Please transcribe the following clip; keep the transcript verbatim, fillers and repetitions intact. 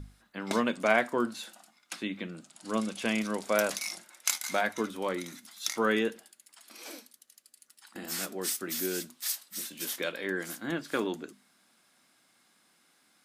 and run it backwards, so you can run the chain real fast backwards while you spray it, and that works pretty good. This has just got air in it, and it's got a little bit